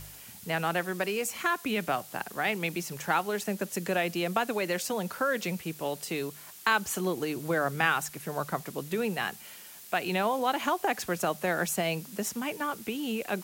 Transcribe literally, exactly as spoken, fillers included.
Now, not everybody is happy about that, right? Maybe some travelers think that's a good idea. And by the way, they're still encouraging people to absolutely wear a mask if you're more comfortable doing that. But, you know, a lot of health experts out there are saying this might not be a